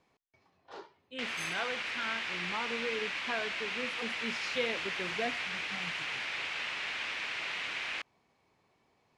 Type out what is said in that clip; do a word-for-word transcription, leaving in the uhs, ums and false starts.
Its maritime and moderated characteristics is shared with the rest of the continent.